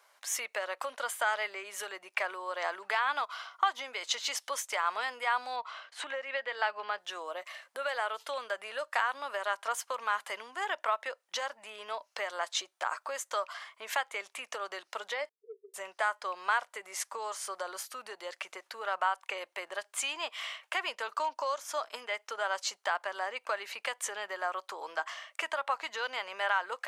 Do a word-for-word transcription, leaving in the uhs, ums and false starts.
Sì, per contrastare le isole di calore a Lugano, oggi invece ci spostiamo e andiamo sulle rive del Lago Maggiore, dove la rotonda di Locarno verrà trasformata in un vero e proprio giardino per la città. Questo infatti è il titolo del progetto presentato martedì scorso dallo studio di architettura Batche Pedrazzini, che ha vinto il concorso indetto dalla città per la riqualificazione della rotonda, che tra pochi giorni animerà Locarno